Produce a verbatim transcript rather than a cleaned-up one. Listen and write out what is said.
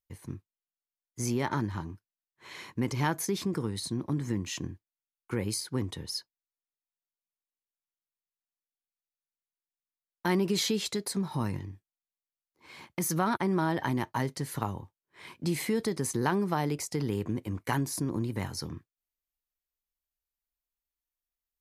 Siehe Anhang. Mit herzlichen Grüßen und Wünschen, Grace Winters. Eine Geschichte zum Heulen. Es war einmal eine alte Frau, die führte das langweiligste Leben im ganzen Universum.